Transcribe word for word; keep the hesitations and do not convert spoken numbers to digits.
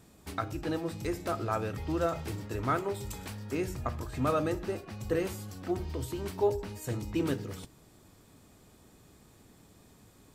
Aquí tenemos esta, la abertura entre manos es aproximadamente tres punto cinco centímetros.